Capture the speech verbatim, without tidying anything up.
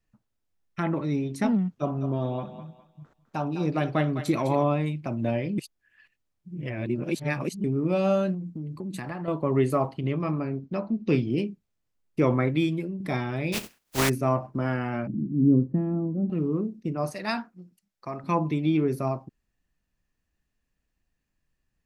Hà Nội thì chắc Ừ. tầm ờ, tao nghĩ loanh quanh một triệu thôi, tầm đấy. Ờ, đi với nhau chứ ờ, cũng chả đắt đâu. Còn resort thì nếu mà mà nó cũng tùy ý. Kiểu mày đi những cái resort mà nhiều sao các thứ thì nó sẽ đắt, còn không thì đi resort